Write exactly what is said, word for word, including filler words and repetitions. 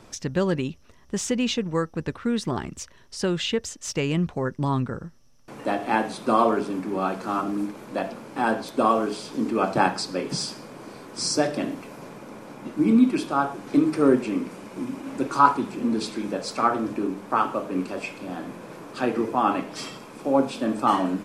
stability, the city should work with the cruise lines so ships stay in port longer. That adds dollars into our economy, that adds dollars into our tax base. Second, we need to start encouraging the cottage industry that's starting to prop up in Ketchikan, hydroponics, forged and found.